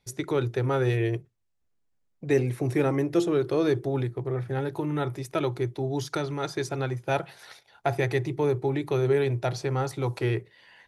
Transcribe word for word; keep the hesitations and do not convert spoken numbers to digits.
el tema de, del funcionamiento, sobre todo de público, porque al final con un artista lo que tú buscas más es analizar hacia qué tipo de público debe orientarse más lo que,